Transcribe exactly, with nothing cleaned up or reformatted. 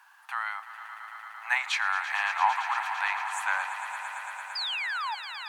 through nature and all the wonderful things that